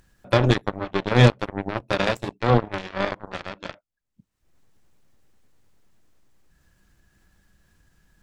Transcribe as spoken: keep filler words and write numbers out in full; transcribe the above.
Tarde, cuando yo ya había terminado tareas y todo, me iba a jugar allá.